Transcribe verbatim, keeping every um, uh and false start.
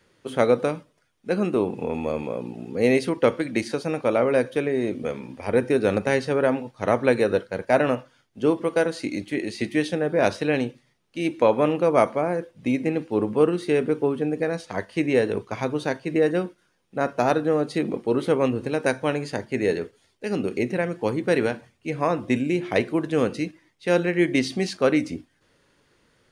स्वागत देखु ये सब टॉपिक डिस्कशन कला बेले एक्चुअली भारतीय जनता हिसाब से आमको खराब लगे दरकार कारण जो प्रकार सिचुएशन एवं आसला कि पवन का बापा दी दिन पूर्वर सी एवं कहते क्या साक्षी दि जाऊ क्या साक्षी दि जाऊ ना तार जो अच्छी पुरुष बंधु था ताको आनिक साक्षी दि जाऊ देखो ये आम कहीपर कि हाँ दिल्ली हाईकोर्ट जो अच्छी सी अलरेडी डिसमिस करी